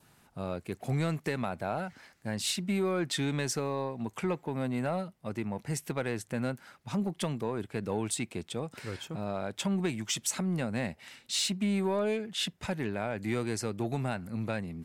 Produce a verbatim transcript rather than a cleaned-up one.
어, 이렇게 공연 때마다 한 십이월 즈음에서 뭐 클럽 공연이나 어디 뭐 페스티벌에 했을 때는 한 곡 정도 이렇게 넣을 수 있겠죠. 그렇죠. 어, 천구백육십삼 년에 십이월 십팔일 날 뉴욕에서 녹음한 음반입니다.